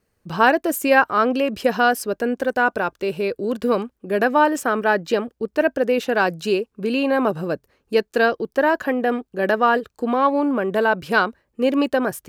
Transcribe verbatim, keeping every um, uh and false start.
भारतस्य आङ्ग्लेभ्यः स्वतन्त्रताप्राप्तेः ऊर्ध्वं गढ़वाल साम्राज्यम् उत्तरप्रदेशराज्ये विलीनम् अभवत्, यत्र उत्तराखण्डं गढ़वाल कुमावून् मण्डलाभ्यां निर्मितम् अस्ति।